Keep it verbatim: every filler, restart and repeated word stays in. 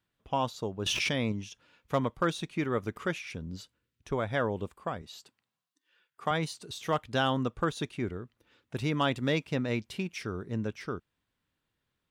apostle was changed from a persecutor of the Christians to a herald of Christ. Christ struck down the persecutor that he might make him a teacher in the church.